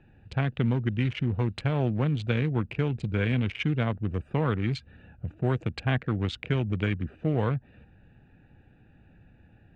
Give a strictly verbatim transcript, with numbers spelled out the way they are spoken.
attacked a Mogadishu hotel Wednesday were killed today in a shootout with authorities. A fourth attacker was killed the day before.